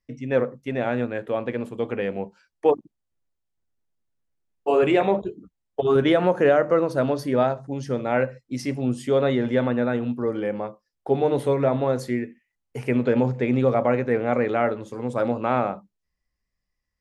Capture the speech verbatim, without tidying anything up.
tiene, tiene años en esto, antes que nosotros creemos. Po- Podríamos, podríamos crear, pero no sabemos si va a funcionar y si funciona y el día de mañana hay un problema. ¿Cómo nosotros le vamos a decir, es que no tenemos técnico capaz que te venga a arreglar? Nosotros no sabemos nada.